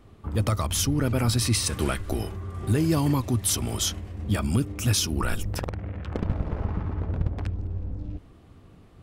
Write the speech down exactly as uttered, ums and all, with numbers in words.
ja tagab suurepärase sissetuleku. Leia oma kutsumus ja mõtle suurelt.